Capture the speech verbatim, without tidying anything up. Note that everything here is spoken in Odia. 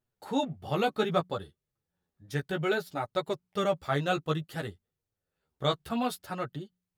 ଖୁବ୍ ଭଲ କରିବା ପରେ, ଯେତେବେଳେ ସ୍ନାତକୋତ୍ତର ଫାଇନାଲ ପରୀକ୍ଷାରେ ପ୍ରଥମ ସ୍ଥାନଟି